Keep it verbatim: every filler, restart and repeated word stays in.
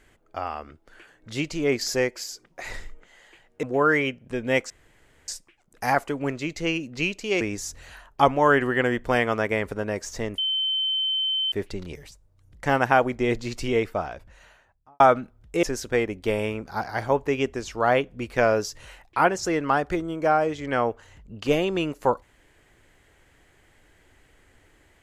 Um, G T A six, I'm worried the next, after when G T A, G T A release, I'm worried we're going to be playing on that game for the next ten, fifteen years. Kind of how we did G T A five. Um, anticipated game. I, I hope they get this right because, honestly, in my opinion, guys, you know, gaming for